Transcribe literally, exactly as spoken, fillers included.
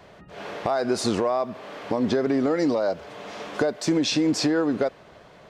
Hi, this is Rob, Longevity Learning Lab. We've got two machines here. We've got